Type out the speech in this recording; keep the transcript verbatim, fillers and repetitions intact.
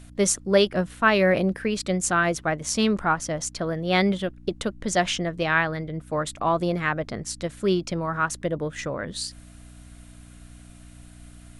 This lake of fire increased in size by the same process till in the end it took possession of the island and forced all the inhabitants to flee to more hospitable shores.